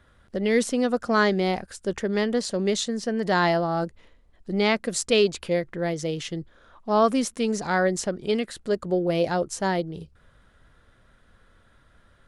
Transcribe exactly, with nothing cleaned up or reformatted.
The nursing of a climax, the tremendous omissions in the dialogue, the knack of stage characterization, all these things are in some inexplicable way outside me.